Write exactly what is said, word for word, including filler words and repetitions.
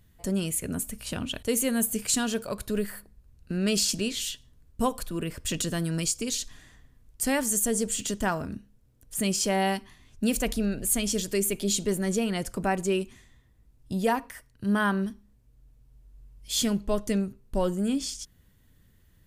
To nie jest jedna z tych książek. To jest jedna z tych książek, o których myślisz, po których przeczytaniu myślisz, co ja w zasadzie przeczytałem. W sensie, nie w takim sensie, że to jest jakieś beznadziejne, tylko bardziej jak mam się po tym podnieść,